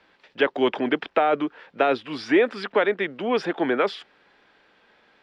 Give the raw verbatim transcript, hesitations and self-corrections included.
De acordo com o deputado, das duzentas e quarenta e duas recomendações,